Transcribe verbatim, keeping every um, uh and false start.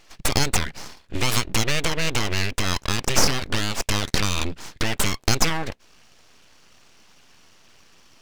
To enter, visit w w w dot optisoftmath dot com, go to Entered,